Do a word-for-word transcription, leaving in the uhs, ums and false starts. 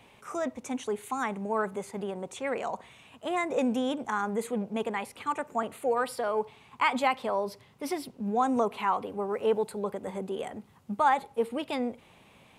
could potentially find more of this Hadean material. And indeed, um, this would make a nice counterpoint for, so at Jack Hills, this is one locality where we're able to look at the Hadean. But if we can